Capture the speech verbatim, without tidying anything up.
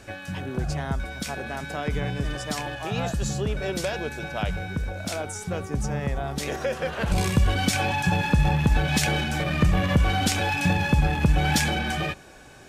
heavyweight champ. I've had a damn tiger in his helm. He used to sleep in bed with the tiger. Uh, that's that's insane. I mean.